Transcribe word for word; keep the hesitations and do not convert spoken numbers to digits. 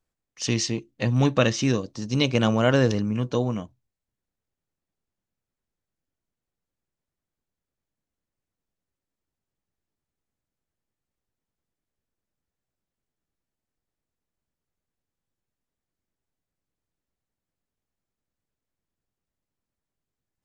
Sí, sí, es muy parecido. Te tiene que enamorar desde el minuto uno.